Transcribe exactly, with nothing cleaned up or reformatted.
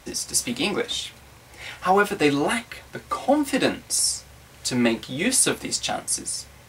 is to speak English. However, they lack the confidence to make use of these chances